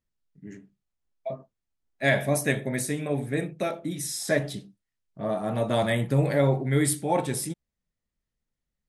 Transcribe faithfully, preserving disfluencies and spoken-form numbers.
É, faz tempo. Comecei em noventa e sete a, a nadar, né? Então, é o, o meu esporte, assim,